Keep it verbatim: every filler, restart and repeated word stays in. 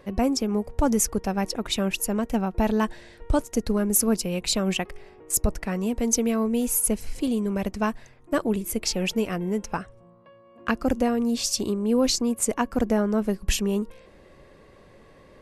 będzie mógł podyskutować o książce Matewa Perla pod tytułem Złodzieje książek. Spotkanie będzie miało miejsce w filii numer dwa na ulicy Księżnej Anny dwa. Akordeoniści i miłośnicy akordeonowych brzmień